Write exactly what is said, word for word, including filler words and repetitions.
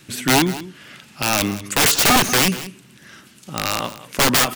through um, First Timothy uh, for about